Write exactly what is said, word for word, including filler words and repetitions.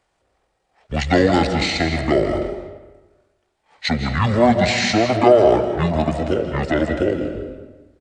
was known as the Son of God. So when you heard the Son of God, you heard of Apollo, you thought of Apollo.